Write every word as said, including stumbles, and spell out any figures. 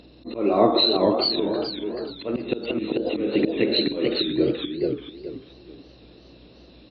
Verlags, Verlags, qualitativ hochwertige Texte.